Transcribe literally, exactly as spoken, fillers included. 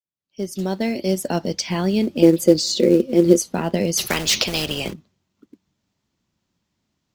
His mother is of Italian ancestry and his father is French-Canadian.